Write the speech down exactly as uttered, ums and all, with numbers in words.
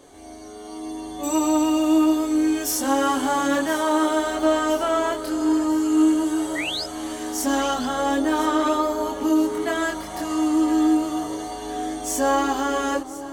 Sahana